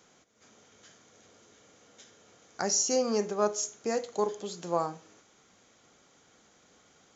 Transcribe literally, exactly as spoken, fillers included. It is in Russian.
осенняя двадцать пять корпус два